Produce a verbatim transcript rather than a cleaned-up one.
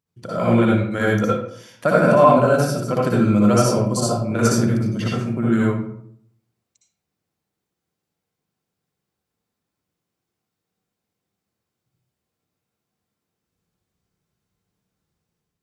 أول لمّا يبدأ فجأة طبعًا بالاقي نفسي افتكرت المدرسة وبابُص على الناس اللي كنت باشوفهم كل يوم.